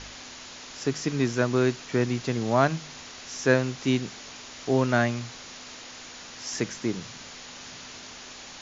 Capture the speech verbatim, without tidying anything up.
sixteen December twenty twenty-one, seventeen oh nine sixteen.